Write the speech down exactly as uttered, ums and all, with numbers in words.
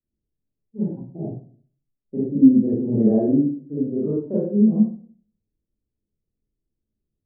Pues sí, de funeral, pues yo creo que así, ¿no?